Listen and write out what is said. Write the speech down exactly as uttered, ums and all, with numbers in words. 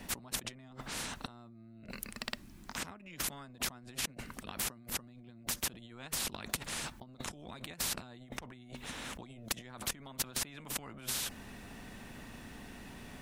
from West Virginia. Um, how did you find the transition, like from, from England to the U S? Like on the court, I guess. Uh, you probably, what you did you have two months of a season before it was